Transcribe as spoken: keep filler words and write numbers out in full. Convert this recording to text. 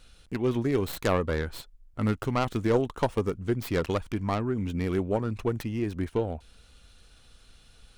It was Leo's Scarabaeus, and had come out of the old coffer that Vincy had left in my rooms nearly one and twenty years before.